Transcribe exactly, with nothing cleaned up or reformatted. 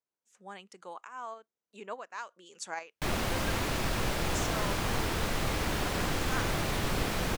wanting to go out, you know what that means, right? So,